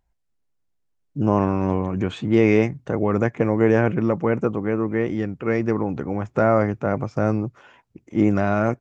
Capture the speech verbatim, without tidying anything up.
No, no, no, no, yo sí llegué. ¿Te acuerdas que no querías abrir la puerta? Toqué, toqué y entré y te pregunté cómo estabas, qué estaba pasando. Y nada,